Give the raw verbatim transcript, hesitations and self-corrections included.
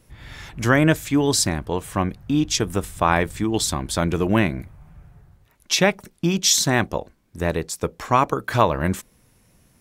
Drain a fuel sample from each of the five fuel sumps under the wing. Check each sample that it's the proper color and